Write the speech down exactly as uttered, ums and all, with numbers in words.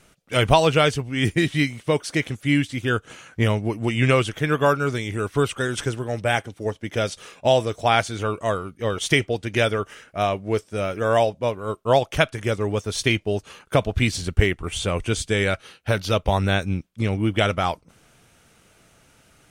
I apologize if we if you folks get confused. You hear, you know, what, what you know as a kindergartner, then you hear first graders, because we're going back and forth because all the classes are are, are stapled together uh, with uh, are all are, are all kept together with a stapled couple pieces of paper. So just a uh, heads up on that, and you know we've got about